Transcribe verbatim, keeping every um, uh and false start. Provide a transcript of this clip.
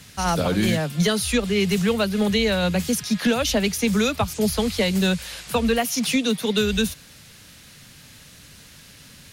À parler, euh, bien sûr des, des Bleus, on va se demander euh, bah, qu'est-ce qui cloche avec ces Bleus, parce qu'on sent qu'il y a une forme de lassitude autour de, de